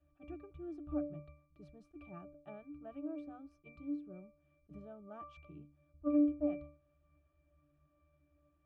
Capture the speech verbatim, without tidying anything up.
I took him to his apartment, dismissed the cab, and, letting ourselves into his room with his own latchkey, put him to bed.